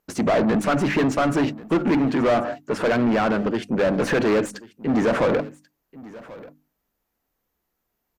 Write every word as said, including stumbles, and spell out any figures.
dass die beiden in zwanzig vierundzwanzig rückblickend über das vergangene Jahr dann berichten werden. Das hört ihr jetzt in dieser Folge.